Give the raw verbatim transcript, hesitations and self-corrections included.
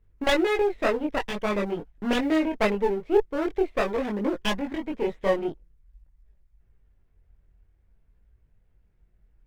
మన్నాడి సంగీత academy మన్నాడి పని గురించి పూర్తి సంగ్రహమును అభివృద్ధి చేస్తోంది.